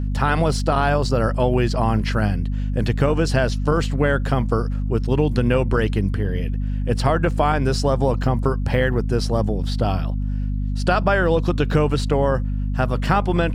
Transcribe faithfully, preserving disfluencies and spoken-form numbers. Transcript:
Timeless styles that are always on trend. And Tecovas has first wear comfort with little to no break-in period. It's hard to find this level of comfort paired with this level of style. Stop by your local Tecovas store, have a complimentary